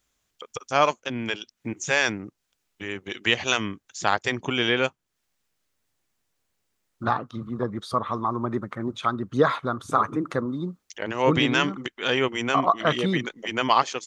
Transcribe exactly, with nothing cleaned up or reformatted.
تعرف ان الانسان بي- بي- بيحلم ساعتين كل ليلة؟ لا، جديده دي بصراحه، المعلومه دي ما كانتش عندي. بيحلم ساعتين كاملين يعني هو كل بينام ليله؟ بي... ايوه بينام اه، بي... بينام اكيد. بينام عشر